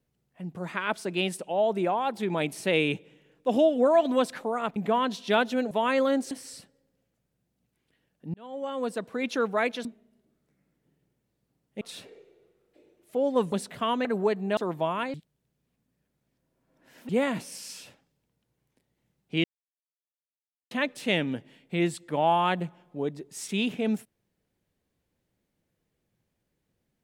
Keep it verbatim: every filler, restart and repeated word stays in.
And perhaps against all the odds, we might say, the whole world was corrupt. In God's judgment, violence. Noah was a preacher of righteousness. Full of was coming, would not survive. Yes. He would protect him. His God would see him.